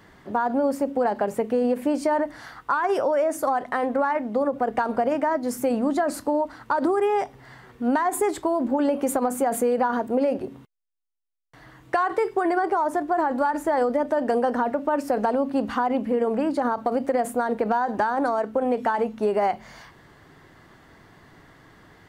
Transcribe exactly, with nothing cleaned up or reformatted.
बाद में उसे पूरा कर सके। ये फीचर आईओएस और एंड्रॉयड दोनों पर काम करेगा, जिससे यूजर्स को अधूरे मैसेज को भूलने की समस्या से राहत मिलेगी। कार्तिक पूर्णिमा के अवसर पर हरिद्वार से अयोध्या तक गंगा घाटों पर श्रद्धालुओं की भारी भीड़ उमड़ी, जहां पवित्र स्नान के बाद दान और पुण्य कार्य किए गए।